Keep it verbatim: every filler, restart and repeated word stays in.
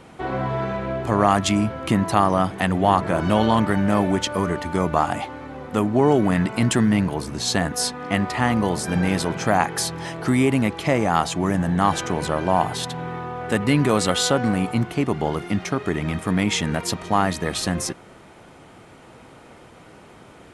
Paraji, Kintala, and Waka no longer know which odor to go by. The whirlwind intermingles the scents, entangles the nasal tracts, creating a chaos wherein the nostrils are lost. The dingoes are suddenly incapable of interpreting information that supplies their senses.